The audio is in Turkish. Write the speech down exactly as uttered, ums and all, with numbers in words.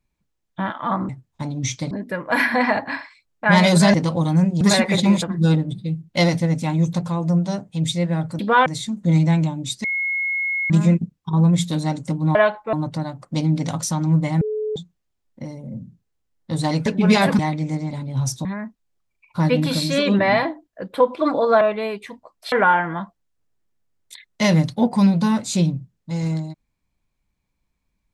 Ha, Hani müşteri. anladım. Yani Yani özellikle de oranın yılbaşı merak yaşamıştım ediyordum. böyle bir şey. Evet, evet, yani yurtta kaldığımda hemşire bir Kibar arkadaşım güneyden gelmişti. Bir gün ağlamıştı, özellikle bunu olarak anlatarak, benim dedi aksanımı beğen e, özellikle bir, bir böyle çok. arkadaş yerlileri, yani hasta Hı. kalbini Peki kırmıştı. şey O, mi? Toplum olarak öyle çok kibarlar mı? evet, o konuda şeyim, e,